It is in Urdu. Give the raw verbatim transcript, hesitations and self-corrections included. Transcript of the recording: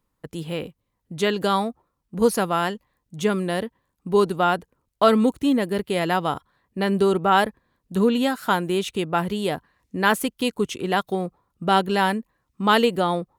ہے جلگاؤں، بھوساوال، جمنر، بودواد اور مکتی نگر کے علاوہ نندوربار، دھولیہ خاندیش کے باہریہ ناسک کے کچھ علاقوں باگلان، مالیگاؤں